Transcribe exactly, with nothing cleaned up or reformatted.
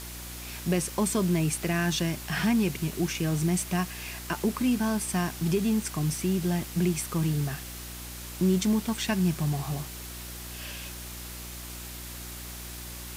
Bez osobnej stráže hanebne ušiel z mesta a ukrýval sa v dedinskom sídle blízko Ríma. Nič mu to však nepomohlo.